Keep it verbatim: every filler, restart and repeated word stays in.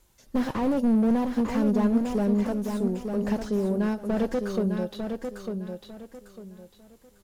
Nach einigen Monaten kam Jan Klemm dazu und Catriona wurde gegründet.